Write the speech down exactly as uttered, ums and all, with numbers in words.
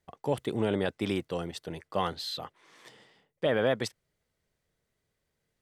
Kohti unelmia -tilitoimistoni kanssa. www